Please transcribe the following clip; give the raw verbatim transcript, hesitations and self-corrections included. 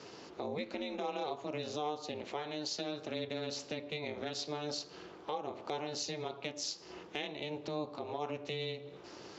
A weakening dollar often results in financial traders taking investments out of currency markets and into commodity